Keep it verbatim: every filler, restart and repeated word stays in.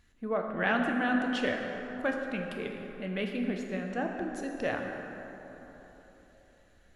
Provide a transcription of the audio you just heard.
He walked round and round the chair, questioning Katy and making her stand up and sit down.